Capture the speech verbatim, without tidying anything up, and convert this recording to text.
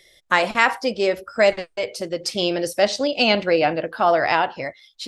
I have to give credit to the team, and especially Andrea. I'm going to call her out here. She